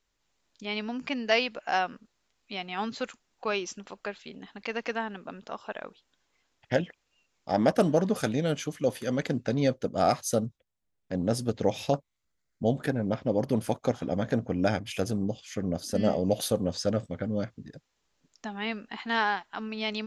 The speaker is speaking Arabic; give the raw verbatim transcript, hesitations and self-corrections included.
يعني ممكن ده يبقى يعني عنصر كويس نفكر فيه، ان احنا كده كده هنبقى متأخر قوي. حلو. عامة برضو خلينا نشوف لو في أماكن تانية بتبقى أحسن الناس بتروحها. ممكن إن احنا برضو نفكر في الأماكن كلها، مش لازم نحشر نفسنا امم أو نحصر نفسنا في مكان واحد يعني. تمام. احنا أم- يعني